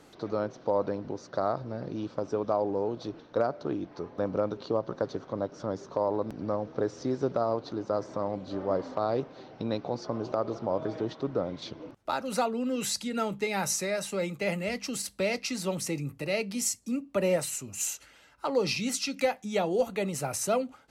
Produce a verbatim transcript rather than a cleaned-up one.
Estudantes podem buscar, né, e fazer o download gratuito. Lembrando que o aplicativo Conexão Escola não precisa da utilização de Wi-Fi e nem consome os dados móveis do estudante. Para os alunos que não têm acesso à internet, os pets vão ser entregues impressos. A logística e a organização